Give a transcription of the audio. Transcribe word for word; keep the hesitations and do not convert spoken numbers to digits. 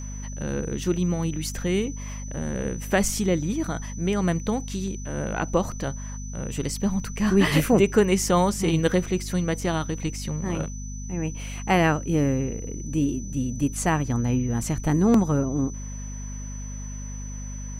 euh, joliment illustré, euh, facile à lire, mais en même temps qui euh, apporte, euh, je l'espère en tout cas, oui, des connaissances oui. et une réflexion, une matière à réflexion. Oui. Euh, Oui. Alors, euh, des, des, des tsars, il y en a eu un certain nombre. On...